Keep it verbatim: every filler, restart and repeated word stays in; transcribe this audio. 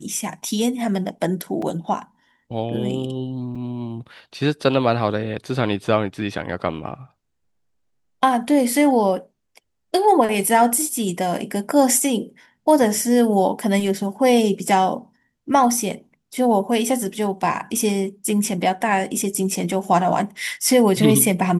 一下，体验他们的本土文化。对。哦，其实真的蛮好的耶，至少你知道你自己想要干嘛。啊，对，所以我因为我也知道自己的一个个性，或者是我可能有时候会比较冒险，就我会一下子就把一些金钱比较大的一些金钱就花得完，所以我就会先把他们